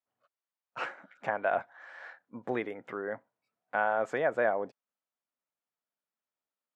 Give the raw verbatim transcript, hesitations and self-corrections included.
kind of bleeding through. Uh, so yeah, Zaya, would